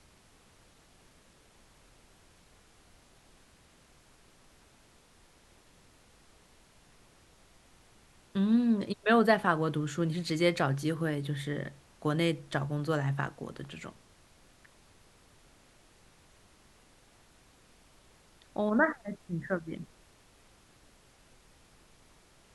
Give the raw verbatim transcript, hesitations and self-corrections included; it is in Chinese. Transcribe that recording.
嗯，你没有在法国读书，你是直接找机会，就是国内找工作来法国的这种。哦，那还挺特别。